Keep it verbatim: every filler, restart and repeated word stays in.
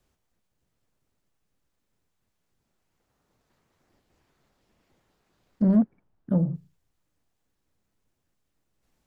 응? 어.